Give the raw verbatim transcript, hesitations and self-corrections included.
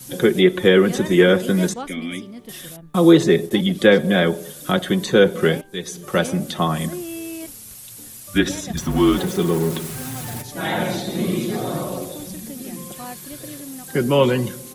Look at the appearance of the earth and the sky. How is it that you don't know how to interpret this present time? This is the word of the Lord. Good morning.